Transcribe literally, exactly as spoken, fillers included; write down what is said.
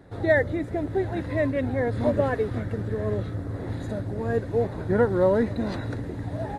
Derek, he's completely pinned in here, his whole body. Fucking throttle stuck wide open. Did it really?